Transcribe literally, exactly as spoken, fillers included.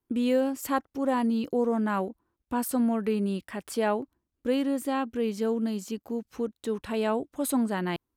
बियो सातपुड़ानि अरनाव पाचमढ़ीनि खाथियाव ब्रैरोजा ब्रैजौ नैजिगु फुट जौथाइयाव फसंजानाय।